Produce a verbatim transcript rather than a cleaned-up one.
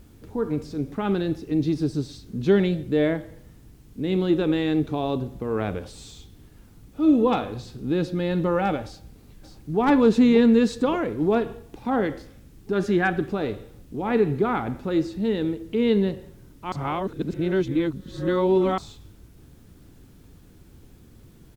importance and prominence in Jesus' journey there, namely the man called Barabbas. Who was this man Barabbas? Why was he in this story? What part does he have to play? Why did God place him in our house?